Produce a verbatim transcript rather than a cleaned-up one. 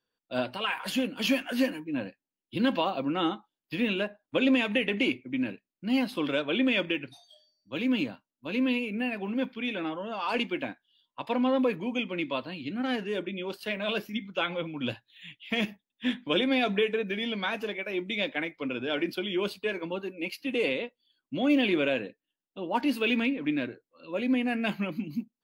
தலா அஸ்வின் அஸ்வின் அஸ்வின் அப்படின்னாரு. என்னப்பா அப்படின்னா திடீர்னு இல்ல வலிமை அப்டேட் எப்படி அப்படின்னாரு. என்னையா சொல்ற வலிமை அப்டேட்? வலிமையா? வலிமை என்ன எனக்கு ஒண்ணுமே புரியல. நான் ரொம்ப ஆடி போயிட்டேன். அப்புறமா தான் போய் கூகுள் பண்ணி பார்த்தேன். என்னடா இது அப்படின்னு யோசிச்சா என்னால சிரிப்பு தாங்கவே முடியல. வலிமை அப்டேட் திடீர்னு மேட்ச்ல கேட்டா எப்படிங்க கனெக்ட் பண்றது அப்படின்னு சொல்லி யோசிச்சுட்டே இருக்கும்போது நெக்ஸ்ட் டே மோயின் அலி வராரு. வாட் இஸ் வலிமை அப்படின்னாரு. வலிமைனா என்ன?